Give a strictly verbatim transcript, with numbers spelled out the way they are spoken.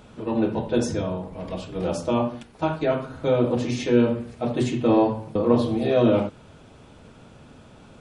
ogromny potencjał naszego miasta, tak jak oczywiście artyści to rozumieją, jak